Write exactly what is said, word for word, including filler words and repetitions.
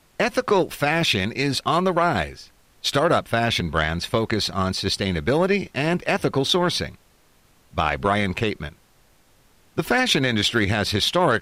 Ethical fashion is on the rise. Startup fashion brands focus on sustainability and ethical sourcing. By Brian Capeman. The fashion industry has historically